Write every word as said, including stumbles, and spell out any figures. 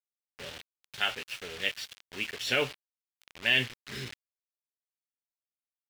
the topics for the next week or so. Amen.